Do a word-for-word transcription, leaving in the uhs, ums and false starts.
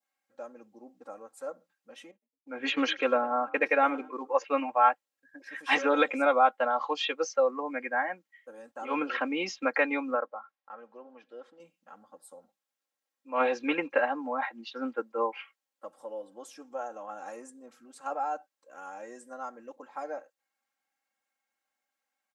تعمل الجروب بتاع الواتساب ماشي. مفيش مشكلة، كده كده عامل الجروب اصلا وبعت. عايز اقول لك ان انا بعت، انا هخش بس اقول لهم يا جدعان يوم الخميس مكان يوم الاربعاء. عامل الجروب ومش ضيفني يا عم خلصانه. ما هو يا زميلي انت اهم واحد، مش لازم تتضاف. طب خلاص بص شوف بقى، لو عايزني فلوس هبعت، عايزني انا اعمل لكم الحاجه